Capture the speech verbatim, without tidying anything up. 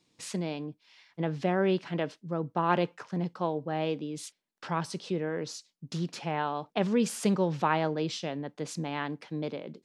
listening in a very kind of robotic, clinical way. These prosecutors detail every single violation that this man committed.